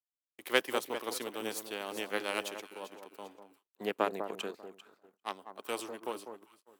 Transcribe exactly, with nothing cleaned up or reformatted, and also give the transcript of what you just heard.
Kvety vás prosíme doneste, ale nie veľa, radšej čokoládu potom. Nepárny počet. Áno, a teraz už mi povedz.